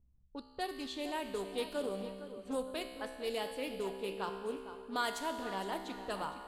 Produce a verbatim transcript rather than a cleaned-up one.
उत्तर दिशेला डोके करून झोपेत असलेल्याचे डोके कापून माझ्या धडाला चिकटवा.